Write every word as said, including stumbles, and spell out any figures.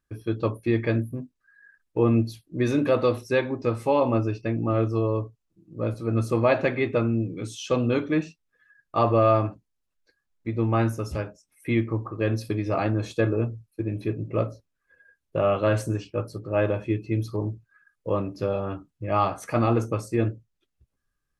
für Top vier kämpfen. Und wir sind gerade auf sehr guter Form. Also ich denke mal so, weißt du, wenn es so weitergeht, dann ist es schon möglich. Aber wie du meinst, das ist halt viel Konkurrenz für diese eine Stelle, für den vierten Platz. Da reißen sich gerade so drei oder vier Teams rum. Und äh, ja, es kann alles passieren.